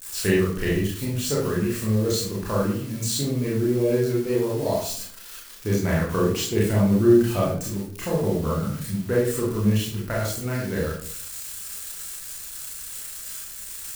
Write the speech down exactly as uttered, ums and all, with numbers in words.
favorite page became separated from the rest of the party, and soon they realized that they were lost. As night approached, they found the rude hut of a charcoal burner and begged for permission to pass the night there.